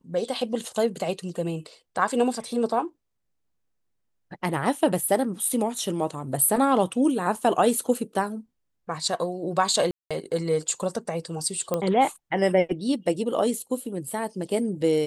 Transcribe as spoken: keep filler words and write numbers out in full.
بقيت احب الفطاير بتاعتهم كمان. تعرفي ان هم فاتحين مطعم؟ انا عارفه، بس انا بصي ما رحتش المطعم، بس انا على طول عارفه الايس كوفي بتاعهم. بعشق وبعشق ال- ال- الشوكولاته بتاعتهم، عصير شوكولاته. لا انا بجيب بجيب الايس كوفي من ساعه ما كان